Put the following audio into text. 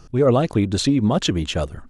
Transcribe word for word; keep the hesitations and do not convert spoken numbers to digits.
We are likely to see much of each other.